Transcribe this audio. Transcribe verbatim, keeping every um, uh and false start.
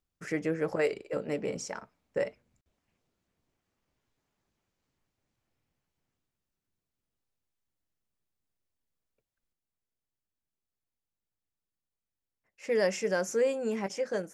不是就是会有那边想，对。是的，是的，所以你还是很